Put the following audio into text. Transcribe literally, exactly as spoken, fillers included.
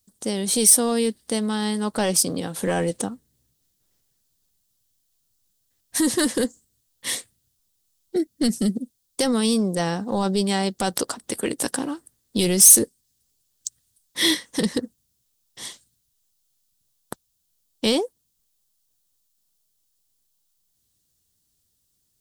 てるし、そう言って前の彼氏には振られた。でもいいんだ。お詫びに iPad 買ってくれたから。許す。え